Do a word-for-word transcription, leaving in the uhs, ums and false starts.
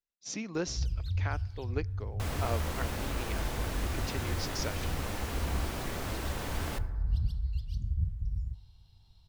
See list of Catholicoi of Armenia in continued succession.